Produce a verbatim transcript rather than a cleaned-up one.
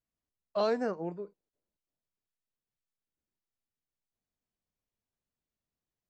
Aynen orada